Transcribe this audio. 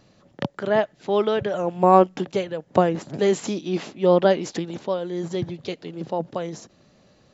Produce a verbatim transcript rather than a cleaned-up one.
Grab follow the amount to get the points let's say if your ride is twenty four dollars then you get twenty four points